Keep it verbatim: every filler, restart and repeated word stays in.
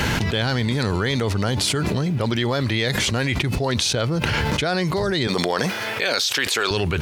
Yeah, I mean, you know, rained overnight, certainly. W M D X ninety-two point seven. John and Gordy in the morning. Yeah, streets are a little bit